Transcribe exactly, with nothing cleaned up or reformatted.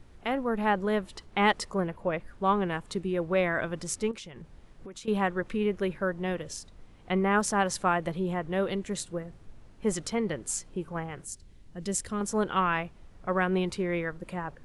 Edward had lived at Glennaquoich long enough to be aware of a distinction which he had repeatedly heard noticed, and now satisfied that he had no interest with his attendants, he glanced a disconsolate eye around the interior of the cabin.